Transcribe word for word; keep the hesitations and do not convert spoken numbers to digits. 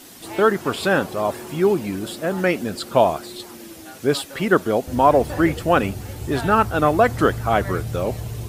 thirty percent off fuel use and maintenance costs. This Peterbilt Model three twenty is not an electric hybrid though.